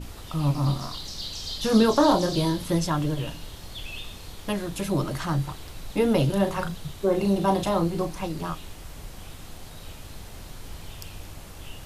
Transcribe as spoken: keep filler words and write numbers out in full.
嗯，就是没有办法跟别人分享这个人，但是这是我的看法，因为每个人他可能对另一半的占有欲都不太一样。